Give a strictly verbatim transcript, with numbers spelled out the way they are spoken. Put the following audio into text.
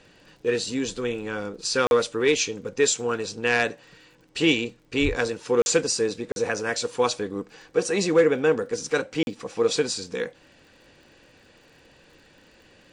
that is used doing uh, cell respiration, but this one is N A D P, P as in photosynthesis because it has an extra phosphate group. But it's an easy way to remember because it's got a P for photosynthesis there.